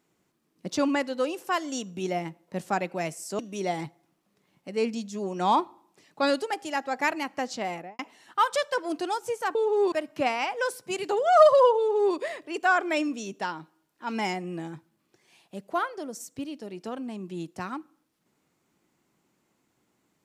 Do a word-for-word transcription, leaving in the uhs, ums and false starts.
E c'è un metodo infallibile per fare questo, ed è il digiuno. Quando tu metti la tua carne a tacere, a un certo punto non si sa uh, perché lo spirito uh, ritorna in vita. Amen. E quando lo spirito ritorna in vita,